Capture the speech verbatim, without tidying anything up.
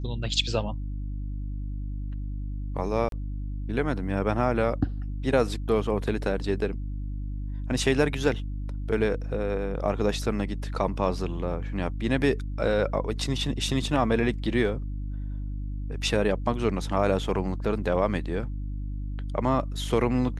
bununla hiçbir zaman. Valla bilemedim ya. Ben hala birazcık da olsa oteli tercih ederim. Hani şeyler güzel. Böyle e, arkadaşlarına git, kampa hazırla, şunu yap. Yine bir e, a- için, için, işin içine amelelik giriyor. E, Bir şeyler yapmak zorundasın. Hala sorumlulukların devam ediyor. Ama sorumluluk